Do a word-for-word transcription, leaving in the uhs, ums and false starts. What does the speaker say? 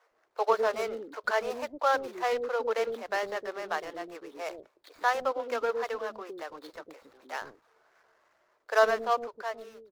보고서는 북한이 핵과 미사일 프로그램 개발 자금을 마련하기 위해 사이버 공격을 활용하고 있다고 지적했습니다. 그러면서 북한이